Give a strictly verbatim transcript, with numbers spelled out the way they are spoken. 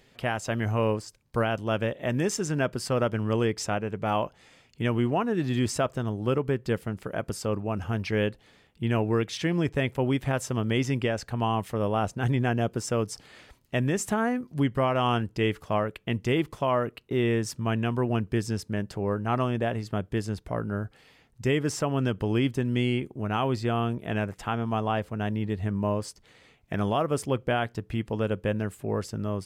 Cast. I'm your host, Brad Levitt, and this is an episode I've been really excited about. You know, we wanted to do something a little bit different for episode one hundred. You know, we're extremely thankful. We've had some amazing guests come on for the last ninety-nine episodes, and this time we brought on Dave Clark, and Dave Clark is my number one business mentor. Not only that, he's my business partner. Dave is someone that believed in me when I was young and at a time in my life when I needed him most. And a lot of us look back to people that have been there for us in those